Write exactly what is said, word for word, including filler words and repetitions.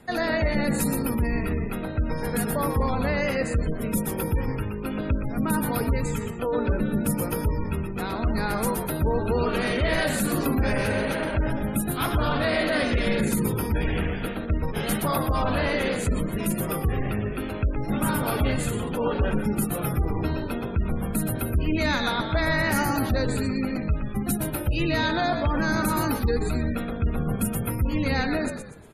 Il y a la paix en Jésus, il y a le bonheur en Jésus, il y a le